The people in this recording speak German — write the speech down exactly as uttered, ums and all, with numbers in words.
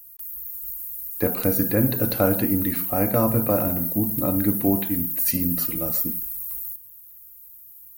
Der Präsident erteilte ihm die Freigabe, bei einem guten Angebot ihn ziehen zu lassen.